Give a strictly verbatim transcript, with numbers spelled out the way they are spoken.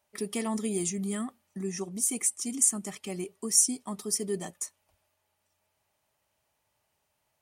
Avec le calendrier julien, le jour bissextile s'intercalait aussi entre ces deux dates.